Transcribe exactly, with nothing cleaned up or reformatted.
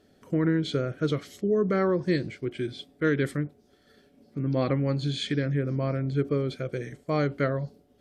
corners. Uh, has a four barrel hinge, which is very different from the modern ones you see down here. The modern Zippos have a five barrel